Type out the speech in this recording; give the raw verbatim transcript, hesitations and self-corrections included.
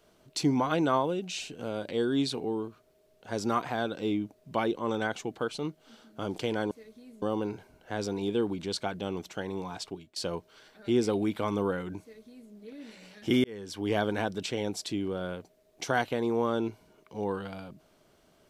To my knowledge, uh, Aries or has not had a bite on an actual person. Um, Canine Roman hasn't either. We just got done with training last week, so he is a week on the road. So he's new now. He is. We haven't had the chance to uh, track anyone or uh,